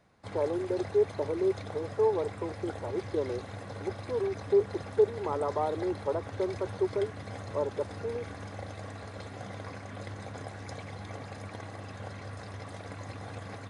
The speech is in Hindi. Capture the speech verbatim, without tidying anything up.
कैलेंडर के पहले छह सौ वर्षों के साहित्य में मुख्य रूप से उत्तरी मालाबार में वडक्कन पट्टुकल और दक्षिणी